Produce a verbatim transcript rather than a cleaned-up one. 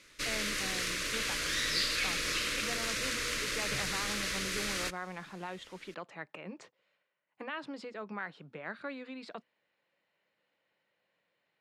En um, heel vaak oh. Ik ben dan ook heel benieuwd of jij de ervaringen van de jongeren waar we naar gaan luisteren, of je dat herkent. En naast me zit ook Maartje Berger, juridisch adviseur.